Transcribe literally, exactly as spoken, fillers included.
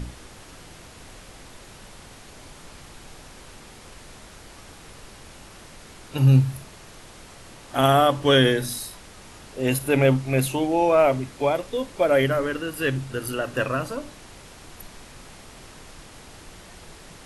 Ujú. Ah, pues, este, me, me subo a mi cuarto para ir a ver desde, desde la terraza.